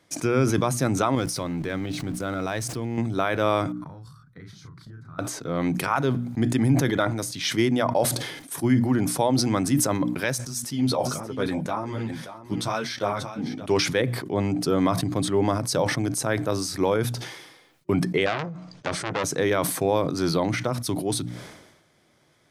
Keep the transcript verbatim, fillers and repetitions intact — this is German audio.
Sebastian Samuelsson, der mich mit seiner Leistung leider auch echt schockiert hat. Ähm, gerade mit dem Hintergedanken, dass die Schweden ja oft früh gut in Form sind. Man sieht es am Rest des Teams, auch gerade bei den Damen, brutal stark durchweg. Und äh, Martin Ponsiluoma hat es ja auch schon gezeigt, dass es läuft. Und er, dafür, dass er ja vor Saisonstart so große